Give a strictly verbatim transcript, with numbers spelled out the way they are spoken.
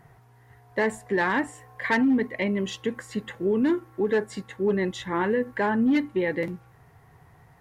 Das Glas kann mit einem Stück Zitrone oder Zitronenschale garniert werden.